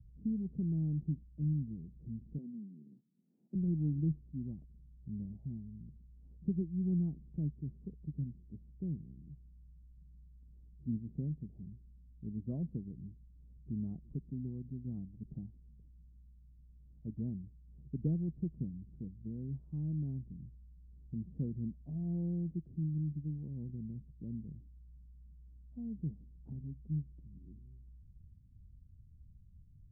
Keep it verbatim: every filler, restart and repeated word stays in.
He will command his angels concerning you, and they will lift you up in their hands, so that you will not strike your foot against a stone." Jesus answered him, "It is also written, 'Do not put the Lord your God to the test.'" Again, the devil took him to a very high mountain, and showed him all the kingdoms of the world and their splendor. "All this I will give to you,